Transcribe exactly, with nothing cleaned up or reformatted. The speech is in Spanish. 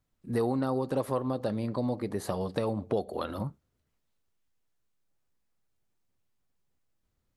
de una u otra forma también como que te sabotea un poco, ¿no?